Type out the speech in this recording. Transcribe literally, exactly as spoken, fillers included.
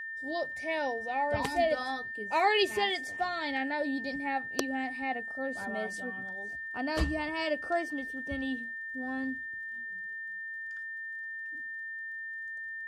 Look, Tails. I already Donald said Duck it's. I already said it's fine. I know you didn't have. You hadn't had a Christmas. Bye bye, Donald. With, I know you hadn't had a Christmas with anyone.